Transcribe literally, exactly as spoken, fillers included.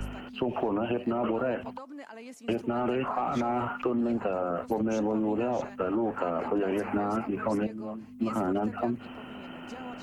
ส่งผลนะเฮ็ดนาบ่ได้เฮ็ดนาเลยปะนาต้นนึงก็บ่แม่บ่อยู่แล้วแต่ลูกก็บ่อยากเฮ็ดนาที่เข้าในเมืองมาหางานทำ